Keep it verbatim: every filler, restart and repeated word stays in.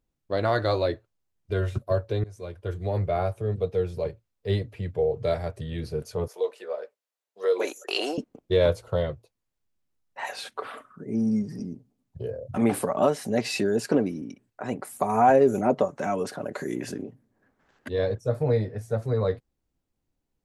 Right now I got like there's our things like there's one bathroom, but there's like eight people that have to use it, so it's low key like really Wait, eight? Yeah, it's cramped. That's crazy. Yeah. I mean, for us next year, it's gonna be I think five, and I thought that was kind of crazy. Yeah, it's definitely it's definitely like